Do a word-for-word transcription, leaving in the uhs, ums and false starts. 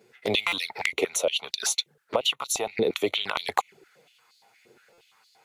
in den Gelenken gekennzeichnet ist. Manche Patienten entwickeln eine